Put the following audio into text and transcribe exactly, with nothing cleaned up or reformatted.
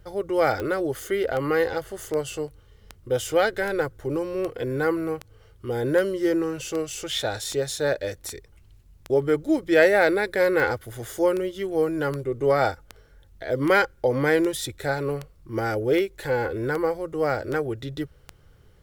ahodoɔ a na wofiri aman afoforo so bɛsoa Ghana po no mu nnam no ma namye no nso so hyɛ aseɛ sɛ ɛte. Wɔbɛgu beaeɛ a na Ghana apofofoɔ no yi wɔn nam dodoɔ a ɛma ɔman no sika no ma wei ka nam ahodoɔ a na wɔdidi